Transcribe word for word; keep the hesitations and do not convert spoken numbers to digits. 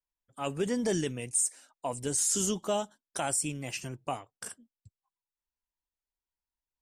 are within the limits of the Suzuka-Kasi National Park.